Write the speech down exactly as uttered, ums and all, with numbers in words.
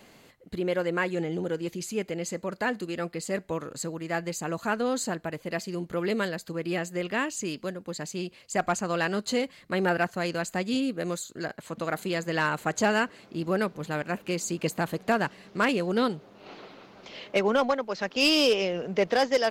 Primero de mayo, en el número diecisiete, en ese portal, tuvieron que ser por seguridad desalojados. Al parecer ha sido un problema en las tuberías del gas y, bueno, pues así se ha pasado la noche. Mai Madrazo ha ido hasta allí, vemos las fotografías de la fachada y, bueno, pues la verdad que sí que está afectada. Mai, egunon. Egunon, bueno, pues aquí, eh, detrás de las